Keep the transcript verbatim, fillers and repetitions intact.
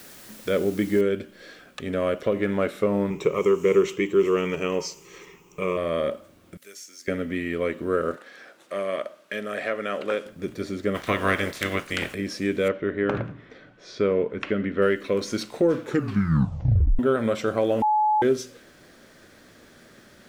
That will be good. You know, I plug in my phone to other better speakers around the house. Uh, this is going to be like rare. Uh, and I have an outlet that this is going to plug right into with the A C adapter here. So it's going to be very close. This cord could be longer. I'm not sure how long it is.